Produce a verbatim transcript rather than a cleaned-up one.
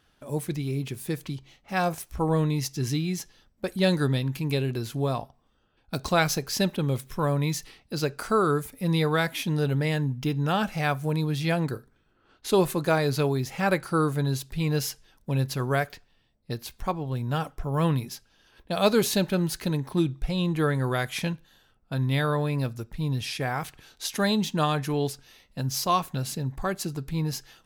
over the age of fifty have Peyronie's disease, but younger men can get it as well. A classic symptom of Peyronie's is a curve in the erection that a man did not have when he was younger. So if a guy has always had a curve in his penis when it's erect, it's probably not Peyronie's. Now, other symptoms can include pain during erection, a narrowing of the penis shaft, strange nodules, and softness in parts of the penis